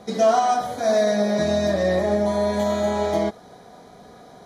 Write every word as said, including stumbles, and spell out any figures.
da fé.